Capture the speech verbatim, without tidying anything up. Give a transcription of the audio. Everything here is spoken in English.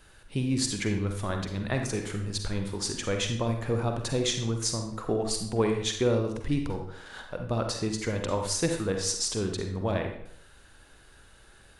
He used to dream of finding an exit from his painful situation by cohabitation with some coarse, boyish girl of the people, but his dread of syphilis stood in the way.